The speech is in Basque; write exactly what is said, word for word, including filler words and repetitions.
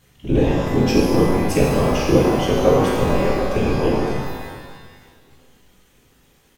Le kutsu probintzianoak zuen sekabestena jaten gogoan.